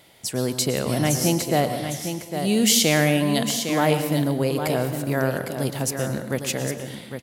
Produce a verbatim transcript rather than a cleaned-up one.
It's really two. Yes, and I think that, and I think that you sharing, sharing life in the wake of your late husband, Richard,